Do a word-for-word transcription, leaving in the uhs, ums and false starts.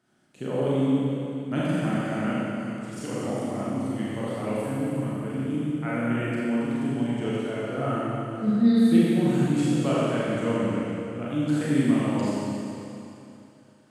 که آقا این من که همه همه کسی که باید آفرم و توی کار خلاف نمی کنم، ولی این عدم اعتمادی که ما ایجاد کردن فکر کنم همیشه برای انجام میده و این خیلی مهمه.